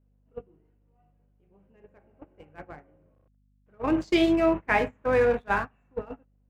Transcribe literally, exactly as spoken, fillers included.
produz. E vou finalizar com vocês, aguardem. Prontinho, cá estou eu já suando